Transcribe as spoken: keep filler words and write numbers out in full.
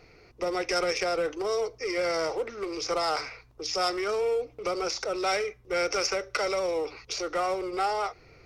በመጨረሻ ደግሞ የሁሉም ስራ ፍጻሜው በመስቀል ላይ በተሰቀለው ስጋውና